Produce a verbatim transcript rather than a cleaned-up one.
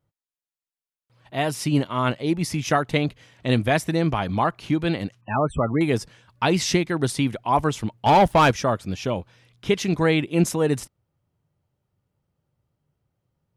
As seen on A B C Shark Tank and invested in by Mark Cuban and Alex Rodriguez, Ice Shaker received offers from all five sharks in the show. Kitchen-grade insulated